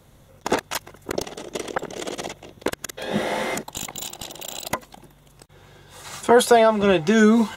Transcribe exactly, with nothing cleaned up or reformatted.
First thing I'm going to do